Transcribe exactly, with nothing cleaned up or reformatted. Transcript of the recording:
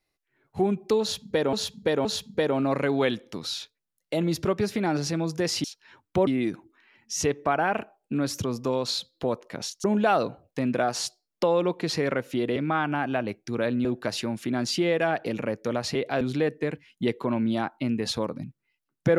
Juntos, pero, pero, pero no revueltos. En Mis Propias Finanzas hemos decidido por separar nuestros dos podcasts. Por un lado, tendrás todo lo que se refiere a Mana, la lectura de educación financiera, el reto de la C A newsletter y economía en desorden. Pero